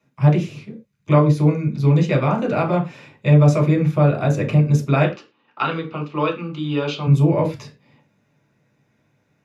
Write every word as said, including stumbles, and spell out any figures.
hatte ich, glaube ich, so, so nicht erwartet, aber äh, was auf jeden Fall als Erkenntnis bleibt, Annemiek van Vleuten, die ja schon so oft